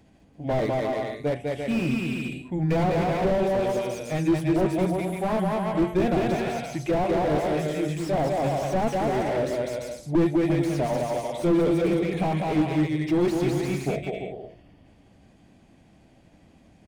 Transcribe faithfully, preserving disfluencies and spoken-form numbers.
Mike, that he who now indwells us and is working from within us to gather us into himself and saturate us with himself, so that we become a rejoicing people.